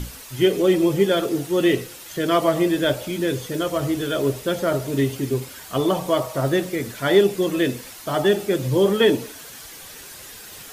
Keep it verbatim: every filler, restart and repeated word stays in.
যে ওই মহিলার উপরে সেনাবাহিনীরা, চীনের সেনাবাহিনীরা অত্যাচার করেছিল, আল্লাহ পাক তাদেরকে ঘায়েল করলেন, তাদেরকে ধরলেন,